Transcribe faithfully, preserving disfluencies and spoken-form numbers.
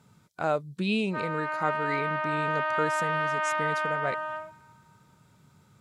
of being in recovery and being a person who's experienced whatever I